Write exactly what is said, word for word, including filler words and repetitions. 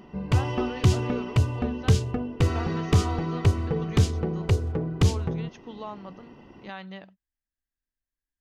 Ben parayı arıyorum. O yüzden ben mesela aldığım gibi duruyor Kindle. Doğru düzgün hiç kullanmadım. Yani